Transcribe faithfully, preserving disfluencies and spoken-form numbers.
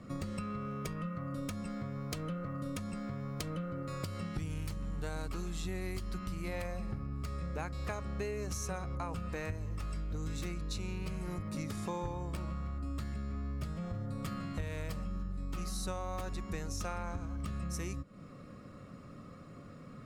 Linda do jeito que é, da cabeça ao pé, do jeitinho que for. É, e só de pensar, sei